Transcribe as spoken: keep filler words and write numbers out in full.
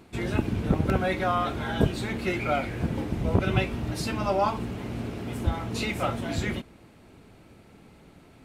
We're going to make our uh, Zookeeper. Well, we're going to make a similar one, cheaper. Zoo